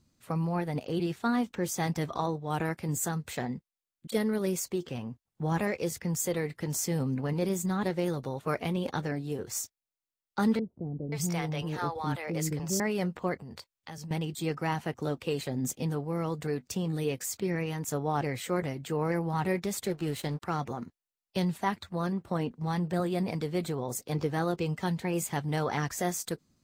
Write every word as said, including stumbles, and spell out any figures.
for more than eighty-five percent of all water consumption. Generally speaking, water is considered consumed when it is not available for any other use. Understanding how water is consumed is very important, as many geographic locations in the world routinely experience a water shortage or a water distribution problem. In fact, one point one billion individuals in developing countries have no access to